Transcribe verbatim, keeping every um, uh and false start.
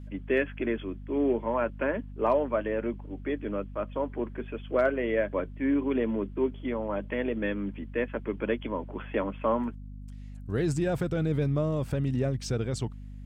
vitesse que les autos auront atteint. Là, on va les regrouper de notre façon pour que ce soit les voitures ou les motos qui ont atteint les mêmes vitesses à peu près qui vont courser ensemble. Race D F est un événement familial qui s'adresse aux